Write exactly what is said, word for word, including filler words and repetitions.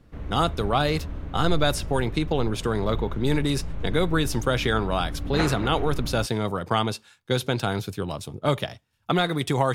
Not the right. I'm about supporting people and restoring local communities. Now go breathe some fresh air and relax. Please, I'm not worth obsessing over, I promise. Go spend times with your loved ones. Okay, I'm not going to be too harsh.